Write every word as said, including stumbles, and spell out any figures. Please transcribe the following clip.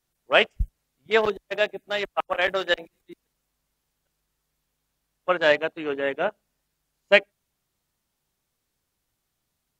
Right. ये हो जाएगा कितना, ये पावर ऐड हो जाएंगे, ऊपर जाएगा तो ये हो जाएगा सेक